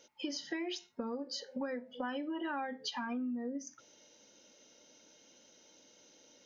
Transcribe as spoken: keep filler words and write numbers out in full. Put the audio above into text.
His first boats were plywood hard-chine moss